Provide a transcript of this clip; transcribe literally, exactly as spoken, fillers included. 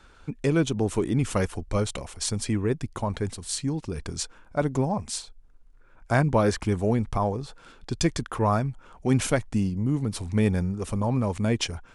ineligible for any faithful post office since he read the contents of sealed letters at a glance, and by his clairvoyant powers detected crime, or in fact the movements of men and the phenomena of nature,